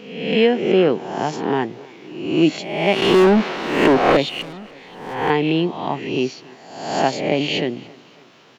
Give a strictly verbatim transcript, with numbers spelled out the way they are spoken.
You feel last month, which led him to question the timing of his suspension.